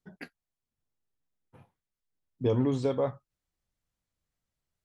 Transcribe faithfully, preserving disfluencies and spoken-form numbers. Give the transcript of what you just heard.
بيعملوه ازاي بقى؟